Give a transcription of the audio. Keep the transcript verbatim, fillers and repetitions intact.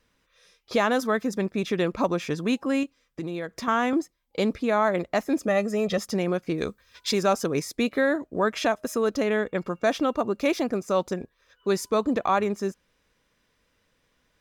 Kiana's work has been featured in Publishers Weekly, The New York Times, N P R, and Essence Magazine, just to name a few. She's also a speaker, workshop facilitator, and professional publication consultant who has spoken to audiences